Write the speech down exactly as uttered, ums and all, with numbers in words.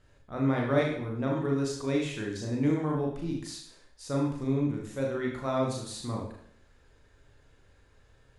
On my right were numberless glaciers and innumerable peaks, some plumed with feathery clouds of smoke.